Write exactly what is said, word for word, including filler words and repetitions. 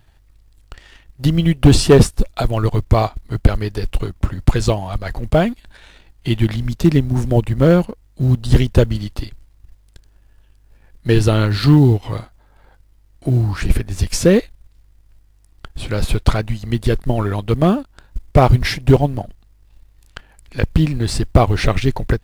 dix minutes de sieste avant le repas me permet d'être plus présent à ma compagne et de limiter les mouvements d'humeur ou d'irritabilité. Mais un jour où j'ai fait des excès, cela se traduit immédiatement le lendemain par une chute de rendement. La pile ne s'est pas rechargée complètement.